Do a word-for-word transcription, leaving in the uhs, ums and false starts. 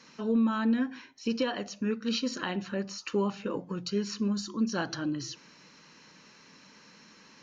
Romane sieht er als mögliches Einfallstor für Okkultismus und Satanismus.